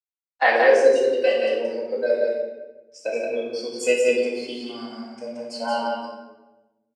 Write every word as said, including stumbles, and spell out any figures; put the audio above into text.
Eh, questo sì dipende, comunque per stare sul sul set di un film internazionale.